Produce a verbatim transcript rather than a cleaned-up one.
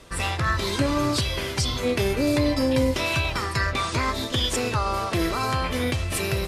世界の